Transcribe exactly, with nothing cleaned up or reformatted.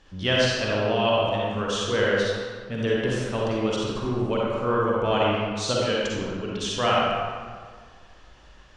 Guess had a law of inverse squares, and their difficulty was to prove what curve a body subject to it would describe.